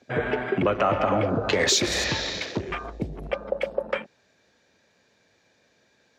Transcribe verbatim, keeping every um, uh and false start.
बताता हूं कैसे।